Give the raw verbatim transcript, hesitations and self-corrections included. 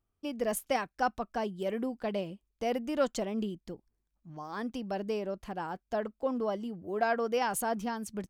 ಅಲ್ಲಿದ್ ರಸ್ತೆ ಅಕ್ಕಪಕ್ಕ ಎರ್ಡೂ ಕಡೆ ತೆರ್ದಿರೋ ಚರಂಡಿ ಇತ್ತು. ವಾಂತಿ ಬರ್ದೇ ಇರೋ ಥರ ತಡ್ಕೊಂಡು ಅಲ್ಲಿ ಓಡಾಡೋದೇ ಅಸಾಧ್ಯ ಅನ್ಸ್‌ಬಿಡ್ತು.